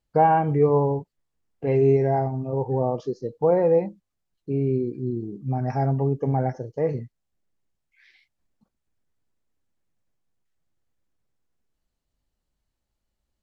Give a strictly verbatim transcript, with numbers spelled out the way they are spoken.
cambio, pedir a un nuevo jugador si se puede y, y manejar un poquito más la estrategia.